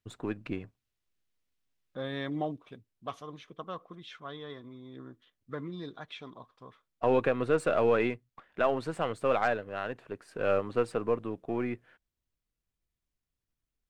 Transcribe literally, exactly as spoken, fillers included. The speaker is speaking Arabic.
سكويد جيم. آه، ممكن، بس انا مش متابع كل شويه يعني، بميل للاكشن اكتر. هو كان مسلسل، هو ايه، لا هو مسلسل على مستوى العالم يعني على نتفليكس، آه، مسلسل برضو كوري.